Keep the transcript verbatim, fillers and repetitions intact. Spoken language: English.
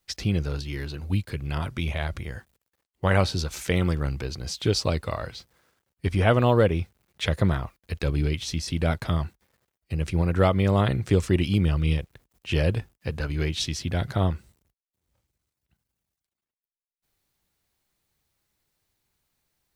sixteen of those years, and we could not be happier. White House is a family-run business, just like ours. If you haven't already, check them out at W H C C dot com. And if you want to drop me a line, feel free to email me at jed at W H C C dot com.